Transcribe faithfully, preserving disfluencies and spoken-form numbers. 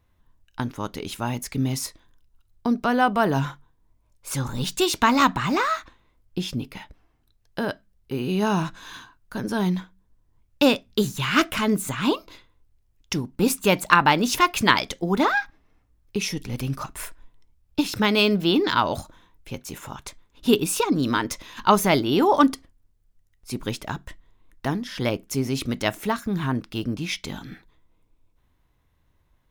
antworte ich wahrheitsgemäß. »Und Balla Balla.« »So richtig Balla Balla?« Ich nicke. Äh, ja, kann sein.« Äh, ja, kann sein? Du bist jetzt aber nicht verknallt, oder?« Ich schüttle den Kopf. »Ich meine, in wen auch?«, fährt sie fort. »Hier ist ja niemand, außer Leo und...« Sie bricht ab, dann schlägt sie sich mit der flachen Hand gegen die Stirn.